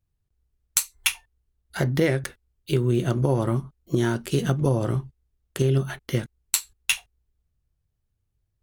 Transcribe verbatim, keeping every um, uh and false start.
Adek i wi aboro nya ki aboro kelo adek.